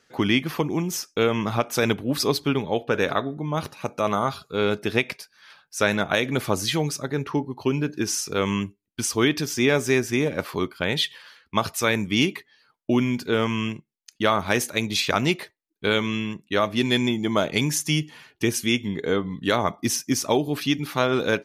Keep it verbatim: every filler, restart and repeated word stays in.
Kollege von uns ähm, hat seine Berufsausbildung auch bei der Ergo gemacht, hat danach äh, direkt seine eigene Versicherungsagentur gegründet, ist ähm, bis heute sehr, sehr, sehr erfolgreich, macht seinen Weg und ähm, ja, heißt eigentlich Yannick. Ähm, ja, wir nennen ihn immer Ängsti, deswegen, ähm, ja, ist ist auch auf jeden Fall äh,